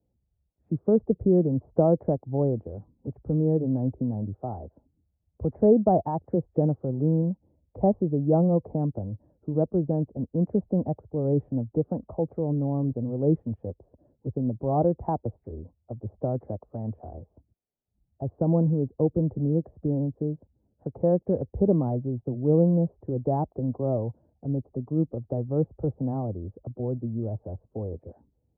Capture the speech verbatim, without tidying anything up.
She first appeared in Star Trek Voyager, which premiered in nineteen ninety-five. Portrayed by actress Jennifer Lean, Kes is a young Ocampan who represents an interesting exploration of different cultural norms and relationships within the broader tapestry of the Star Trek franchise. As someone who is open to new experiences, her character epitomizes the willingness to adapt and grow amidst a group of diverse personalities aboard the U S S Voyager.